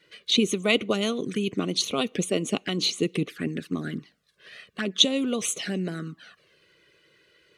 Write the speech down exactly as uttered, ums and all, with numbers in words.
She's a Red Whale Lead Managed Thrive presenter, and she's a good friend of mine. Now, Jo lost her mum